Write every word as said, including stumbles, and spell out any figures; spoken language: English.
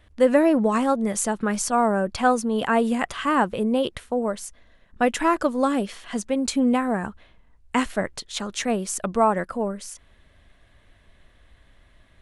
The very wildness of my sorrow tells me I yet have innate force. My track of life has been too narrow. Effort shall trace a broader course.